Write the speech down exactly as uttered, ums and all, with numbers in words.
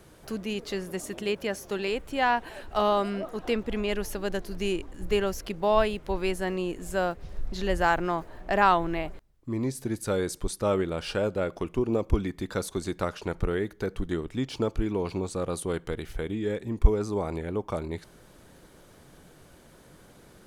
tudi čez desetletja, stoletja, um, v tem primeru seveda tudi delavski boji povezani z železarno Ravne. Ministrica je izpostavila še, da je kulturna politika skozi takšne projekte tudi odlična priložnost za razvoj periferije in povezovanje lokalnih